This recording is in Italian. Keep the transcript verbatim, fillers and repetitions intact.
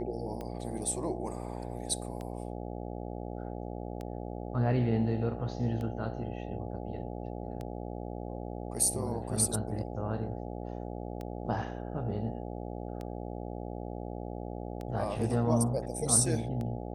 Oh, se vedo solo una, non riesco. Magari vedendo i loro prossimi risultati riusciremo a capire. Questo, questo tante vittorie. Beh, va bene. Dai, ah, ci vediamo. Qua, aspetta, forse. No, dimmi, dimmi.